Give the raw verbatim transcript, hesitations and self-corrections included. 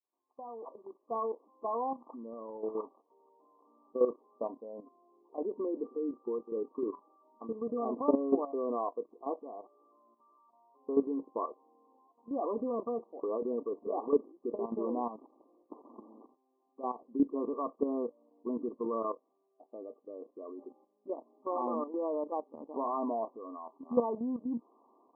Spell, is it spell, spell? No, it's something. I just made the page for it today too. I'm we're doing a book for it. Turn off. It's okay. Surging Spark. Yeah, we're doing a book for it. We are doing a book for it. Which is time to announce. That details are up there. Link is below. I said that today, so we could. Yeah, well, um, yeah, yeah, gotcha, gotcha. Well, I'm all thrown off now. Yeah, you, you